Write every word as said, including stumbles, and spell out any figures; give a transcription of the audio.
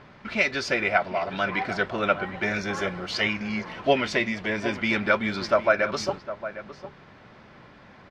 You can't just say they have a lot of money because they're pulling up in Benzes and Mercedes, well, Mercedes Benzes, B M Ws and stuff like that. But some stuff like that. But some.